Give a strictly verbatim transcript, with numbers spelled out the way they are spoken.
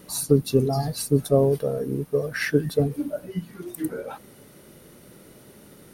斯基拉斯州的一个市镇。